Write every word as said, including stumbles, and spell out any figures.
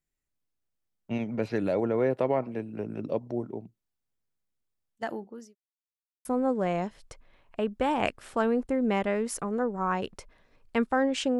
مم، بس الأولوية طبعا لل... للأب والأم. لا وجوزي. On the left, a beck flowing through meadows on the right, and furnishing